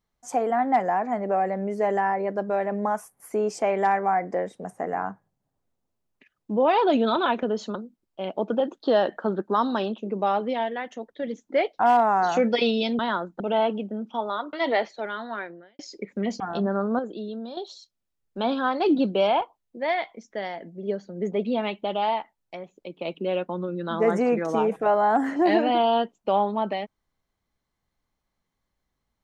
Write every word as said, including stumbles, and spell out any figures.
şeyler neler? Hani böyle müzeler ya da böyle must see şeyler vardır mesela. Bu arada Yunan arkadaşımın e, o da dedi ki kazıklanmayın çünkü bazı yerler çok turistik. Aa, Şurada yiyin yazdı. Buraya gidin falan. Böyle restoran varmış. İsmi ha. inanılmaz iyiymiş. Meyhane gibi ve işte biliyorsun bizdeki yemeklere es eki ekleyerek onu Cacıki Yunanlaştırıyorlar. falan. Evet, dolma de.